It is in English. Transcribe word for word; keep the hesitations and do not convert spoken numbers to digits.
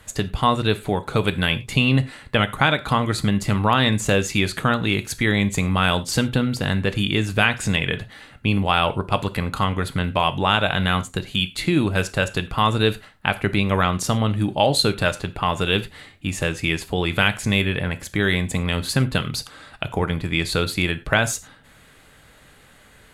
tested positive for COVID nineteen. Democratic Congressman Tim Ryan says he is currently experiencing mild symptoms and that he is vaccinated. Meanwhile, Republican Congressman Bob Latta announced that he too has tested positive after being around someone who also tested positive. He says he is fully vaccinated and experiencing no symptoms. According to the Associated Press,